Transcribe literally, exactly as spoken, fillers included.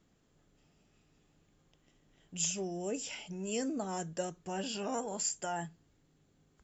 джой не надо пожалуйста